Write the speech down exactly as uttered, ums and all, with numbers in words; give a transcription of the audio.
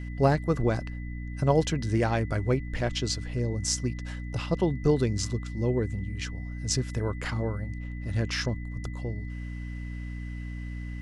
Black with wet, and altered to the eye by white patches of hail and sleet, the huddled buildings looked lower than usual, as if they were cowering and had shrunk with the cold.